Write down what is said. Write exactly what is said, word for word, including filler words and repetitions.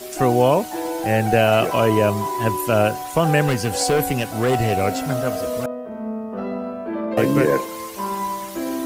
for a while, and uh, I um, have uh, fond memories of surfing at Redhead. I just remember that was a great... Yeah. But,